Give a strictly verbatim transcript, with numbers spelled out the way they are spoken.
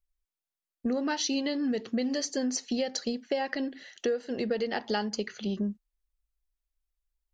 Nur Maschinen mit mindestens vier Triebwerken dürfen über den Atlantik fliegen.